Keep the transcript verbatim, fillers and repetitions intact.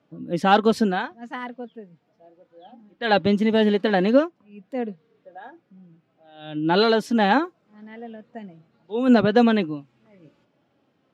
ఈ సార్కి వస్తుందా? సార్కి వస్తుంది. ఇస్తాడా పెన్షన్ పైసలు ఇస్తాడా నీకు? ఇస్తాడు. నల్లలు వస్తున్నాయా? నల్లలు వస్తాయి. భూమి ఉందా పెద్దమ్మ నీకు?